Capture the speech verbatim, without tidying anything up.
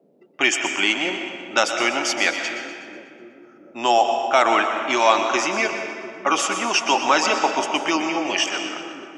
преступлением, достойным смерти. Но король Иоанн Казимир рассудил, что Мазепа поступил неумышленно,